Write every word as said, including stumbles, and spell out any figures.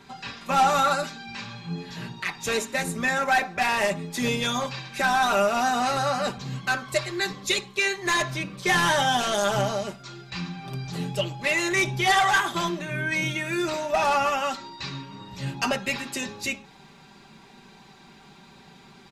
I trace that smell right back to your car. I'm taking the chicken out your car. Don't really care how hungry you are. I'm addicted to chicken.